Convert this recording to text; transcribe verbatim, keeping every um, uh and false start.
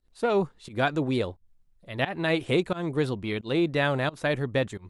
So she got the wheel. And at night, Hakon Grizzlebeard laid down outside her bedroom,